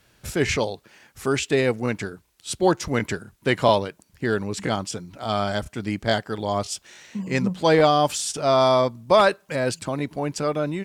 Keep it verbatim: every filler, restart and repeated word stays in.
Official first day of winter, sports winter, they call it here in Wisconsin, uh, after the Packer loss mm-hmm. in the playoffs. Uh, but as Tony points out on YouTube,